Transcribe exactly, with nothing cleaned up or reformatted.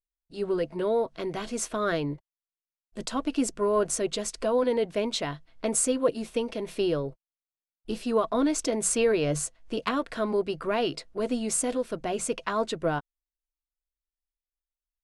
You will ignore, and that is fine. The topic is broad, so just go on an adventure, and see what you think and feel. If you are honest and serious, the outcome will be great, whether you settle for basic algebra